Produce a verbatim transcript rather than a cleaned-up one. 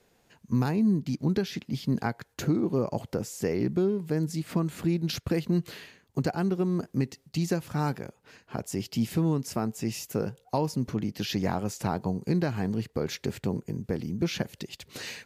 Meinen die unterschiedlichen Akteure auch dasselbe, wenn sie von Frieden sprechen? Unter anderem mit dieser Frage hat sich die fünfundzwanzigste Außenpolitische Jahrestagung in der Heinrich-Böll-Stiftung in Berlin beschäftigt.